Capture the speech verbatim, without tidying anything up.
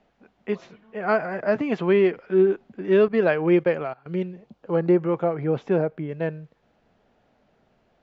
it's I I think it's way a little bit like way back lah. I mean when they broke up he was still happy and then